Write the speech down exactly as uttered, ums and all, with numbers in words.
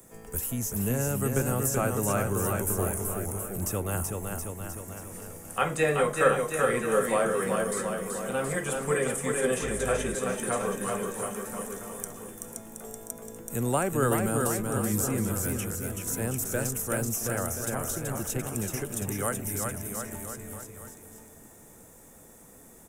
But he's never been outside the library before, until now. I'm Daniel Kirk, creator of Library Notes, and I'm here just putting a few finishing touches on the cover. In Library Mouse, a museum adventure, Sam's best friend Sarah talks him into taking a trip to the art museum.